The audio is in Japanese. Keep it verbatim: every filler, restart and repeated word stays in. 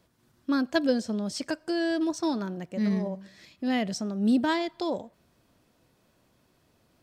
まあ多分その視覚もそうなんだけど、うん、いわゆるその見栄えと